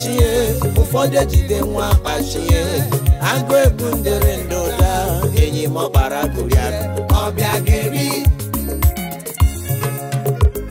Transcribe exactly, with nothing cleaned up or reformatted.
chie ụfọdụ jide nwa kpachie agụ ebu ndere ndoda enyi m ọkpara gụrụ ya ọbịa geri